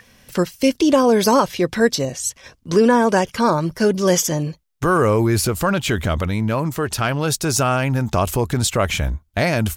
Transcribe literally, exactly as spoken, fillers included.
For fifty dollars off your purchase, Blue Nile dot com, code LISTEN. Burrow is a furniture company known for timeless design and thoughtful construction, and